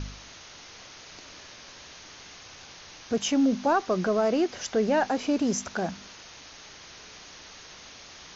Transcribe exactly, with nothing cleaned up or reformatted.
Почему папа говорит, что я аферистка?